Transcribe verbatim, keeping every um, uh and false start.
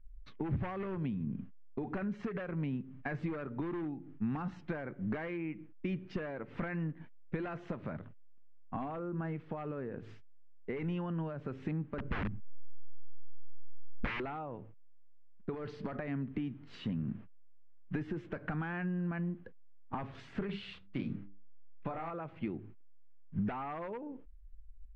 who follow me, who consider me as your guru, master, guide, teacher, friend, philosopher. All my followers, anyone who has a sympathy, love towards what I am teaching. This is the commandment of Srishti for all of you. Thou